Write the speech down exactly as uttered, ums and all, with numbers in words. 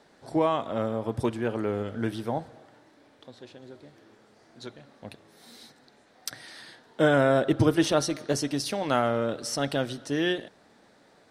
Pourquoi euh, reproduire le, le vivant? Translation is okay? It's okay? Okay. Euh, et pour réfléchir à ces, à ces questions, on a euh, cinq invités.